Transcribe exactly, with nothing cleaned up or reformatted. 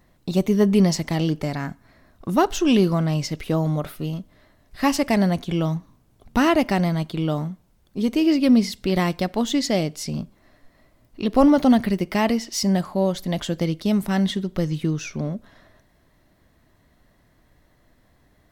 Γιατί δεν ντύνεσαι καλύτερα. Βάψου λίγο να είσαι πιο όμορφη. Χάσε κανένα κιλό. Πάρε κανένα κιλό. Γιατί έχεις γεμίσει σπυράκια, πώς είσαι έτσι. Λοιπόν, με το να κριτικάρεις συνεχώς την εξωτερική εμφάνιση του παιδιού σου,